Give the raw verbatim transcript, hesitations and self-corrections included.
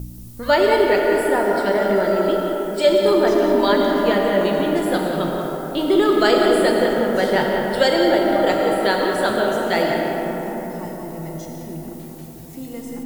Viral రక్తస్రావ జ్వరాలు అనేవి జంతు మరియు మానవ వ్యాధుల విభిన్న సమూహం. ఇందులో వైరల్ సంక్రమణం వల్ల జ్వరం మరియు రక్తస్రావం సంభవిస్తాయి.